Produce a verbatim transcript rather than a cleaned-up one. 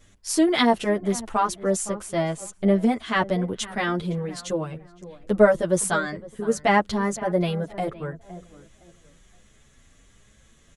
Soon after this prosperous success, an event happened which crowned Henry's joy, the birth of a son, who was baptized by the name of Edward.